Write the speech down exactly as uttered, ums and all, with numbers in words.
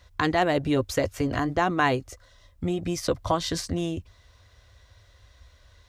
And that might be upsetting, and that might maybe subconsciously